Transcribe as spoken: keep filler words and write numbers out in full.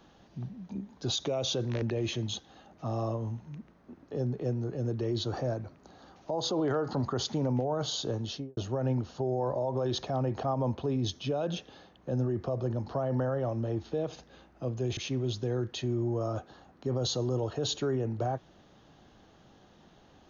discuss and recommendations um, in in the, in the days ahead. Also, we heard from Christina Morris, and she is running for All-Glaze County Common Pleas Judge in the Republican primary on May fifth of this. She was there to uh, give us a little history and back.